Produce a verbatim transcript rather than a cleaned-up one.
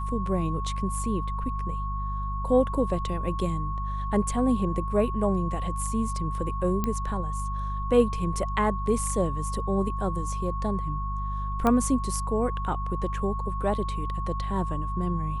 thoughtful brain which conceived quickly, called Corvetto again, and telling him the great longing that had seized him for the ogre's palace, begged him to add this service to all the others he had done him, promising to score it up with the chalk of gratitude at the Tavern of Memory.